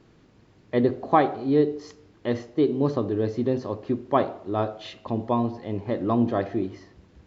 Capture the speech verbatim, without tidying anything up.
at the quiet estate most of the residence occupied large compounds and had long driveways